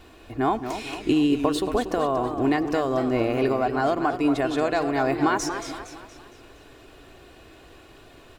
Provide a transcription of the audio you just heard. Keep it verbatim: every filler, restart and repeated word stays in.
¿no? Y por supuesto un acto donde el gobernador Martín Yarlora una vez más